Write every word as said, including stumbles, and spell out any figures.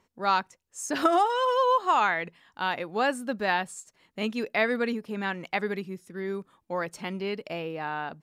rocked so hard. Uh, it was the best. Thank you, everybody who came out and everybody who threw or attended a uh,